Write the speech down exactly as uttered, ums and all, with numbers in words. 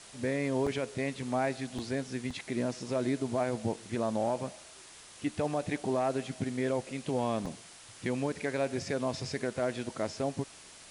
Bem, hoje atende mais de duzentas e vinte crianças ali do bairro Vila Nova, que estão matriculadas de primeiro ao quinto ano. Tenho muito que agradecer a nossa secretária de Educação por